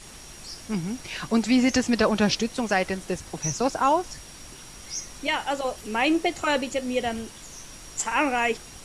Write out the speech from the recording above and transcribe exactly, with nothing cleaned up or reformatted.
Mhm. Und wie sieht es mit der Unterstützung seitens des Professors aus? Ja, also mein Betreuer bietet mir dann zahlreich